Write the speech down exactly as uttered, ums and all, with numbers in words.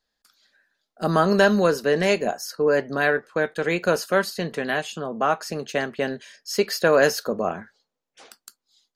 Among them was Venegas, who admired Puerto Rico's first international boxing champion, Sixto Escobar.